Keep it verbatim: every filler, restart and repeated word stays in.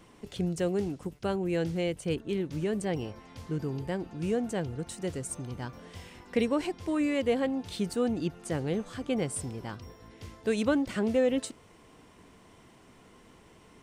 김정은 국방위원회 제일 위원장이 노동당 위원장으로 추대됐습니다. 그리고 핵 보유에 대한 기존 입장을 확인했습니다. 또 이번 당대회를 추